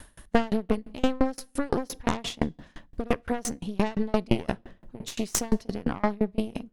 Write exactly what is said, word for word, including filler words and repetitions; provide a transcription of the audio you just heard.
That had been aimless, fruitless passion, but at present he had an idea, which she scented in all her being.